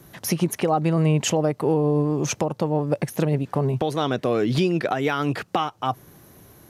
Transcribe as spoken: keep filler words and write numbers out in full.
psychicky labilný človek, športovo extrémne výkonný. Poznáme to yin a yang, pa a